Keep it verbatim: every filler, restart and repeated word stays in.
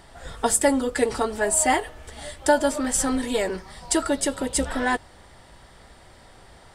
Os tengo que convencer, todos me sonríen. Choco, choco, chocolate.